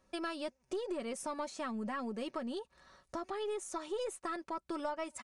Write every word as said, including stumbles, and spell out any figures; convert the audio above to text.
मा यति धेरै समस्या हुँदा हुँदै पनि तपाईले सही स्थान पत्तो लगाइ